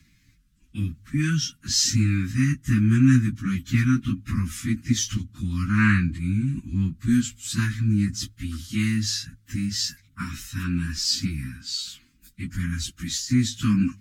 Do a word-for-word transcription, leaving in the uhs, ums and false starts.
ο οποίος συνδέεται με ένα διπλοκέρατο προφήτη στο Κοράνι, ο οποίος ψάχνει για τις πηγές της αθανασίας. Υπερασπιστής των